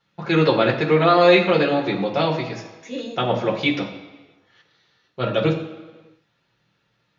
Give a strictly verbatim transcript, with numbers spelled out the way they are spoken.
Tenemos que retomar este programa, me dijo, lo tenemos bien votado, fíjese. Sí, Estamos flojitos. Bueno, la próxima